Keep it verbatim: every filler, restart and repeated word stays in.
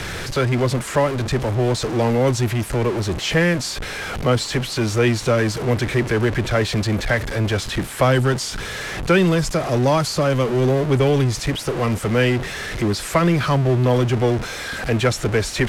So he wasn't frightened to tip a horse at long odds if he thought it was a chance. Most tipsters these days want to keep their reputations intact and just tip favourites. Dean Lester, a lifesaver with all, with all his tips that won for me. He was funny, humble, knowledgeable and just the best tipster.